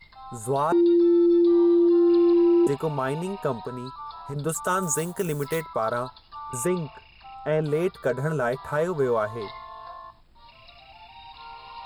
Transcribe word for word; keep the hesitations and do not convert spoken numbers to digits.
ज़्वार जेको mining company Hindustan zinc limited पारां zinc ऐं लेड कढण लाइ ठाहियो वियो आहे।